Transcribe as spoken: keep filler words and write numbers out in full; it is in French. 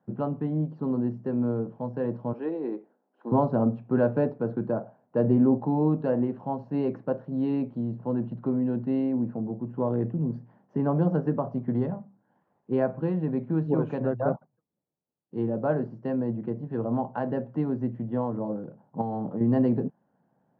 plein de pays qui sont dans des systèmes euh, français à l'étranger. Et souvent, c'est un petit peu la fête parce que tu as des locaux, tu as les Français expatriés qui se font des petites communautés où ils font beaucoup de soirées et tout. Donc, c'est une ambiance assez particulière. Et après, j'ai vécu aussi Ouais, au je suis Canada. d'accord. Et là-bas, le système éducatif est vraiment adapté aux étudiants. Genre, euh, en une anecdote.